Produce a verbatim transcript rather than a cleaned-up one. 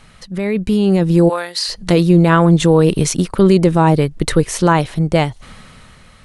The very being of yours that you now enjoy is equally divided betwixt life and death.